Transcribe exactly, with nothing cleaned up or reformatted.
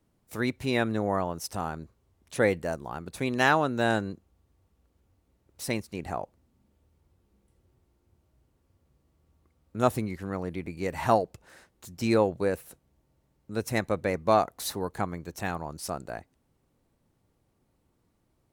three p.m. New Orleans time, trade deadline. Between now and then, Saints need help. Nothing you can really do to get help to deal with the Tampa Bay Bucks who are coming to town on Sunday.